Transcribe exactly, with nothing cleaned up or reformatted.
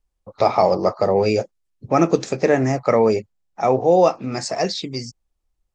مصلحة ولا كروية؟ وأنا كنت فاكرها إن هي كروية. أو هو ما سألش